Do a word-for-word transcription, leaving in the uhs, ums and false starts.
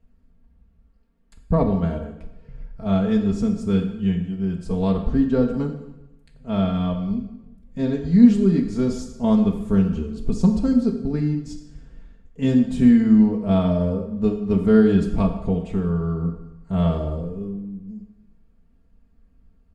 problematic uh, in the sense that you, it's a lot of prejudgment, um, and it usually exists on the fringes, but sometimes it bleeds into uh, the, the various pop culture uh,